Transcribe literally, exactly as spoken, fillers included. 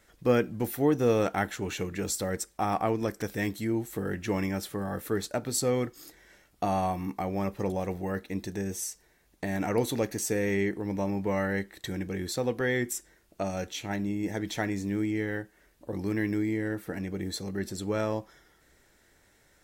But before the actual show just starts, uh, I would like to thank you for joining us for our first episode. Um, I want to put a lot of work into this. And I'd also like to say Ramadan Mubarak to anybody who celebrates. Uh, Chinese, Happy Chinese New Year or Lunar New Year for anybody who celebrates as well.